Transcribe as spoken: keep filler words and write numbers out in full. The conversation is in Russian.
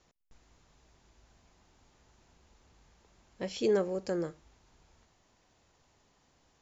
афина вот она